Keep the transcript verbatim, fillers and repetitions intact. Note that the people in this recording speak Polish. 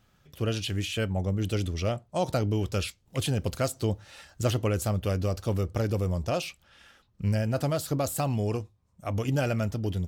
które rzeczywiście mogą być dość duże. O oknach był też odcinek podcastu, zawsze polecamy tutaj dodatkowy prajdowy montaż. Natomiast chyba sam mur albo inne elementy budynku